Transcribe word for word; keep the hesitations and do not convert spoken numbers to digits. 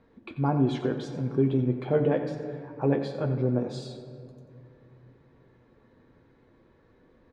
manuscripts, including the Codex Alexandrinus.